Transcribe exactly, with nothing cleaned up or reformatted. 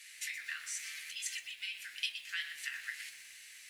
For your mouse. These can be made from any kind of fabric.